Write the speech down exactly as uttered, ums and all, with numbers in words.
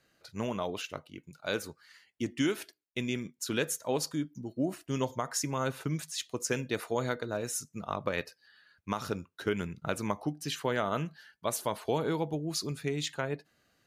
nun ausschlaggebend. Also, ihr dürft in dem zuletzt ausgeübten Beruf nur noch maximal fünfzig Prozent der vorher geleisteten Arbeit machen können. Also man guckt sich vorher an, was war vor eurer Berufsunfähigkeit